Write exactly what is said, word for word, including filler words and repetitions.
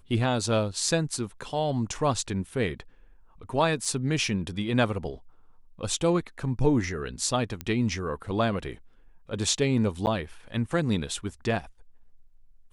He has a sense of calm trust in fate, a quiet submission to the inevitable, a stoic composure in sight of danger or calamity, a disdain of life and friendliness with death.